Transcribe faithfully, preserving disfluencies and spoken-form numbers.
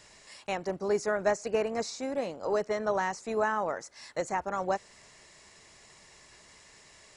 Hampton police are investigating a shooting within the last few hours. This happened on West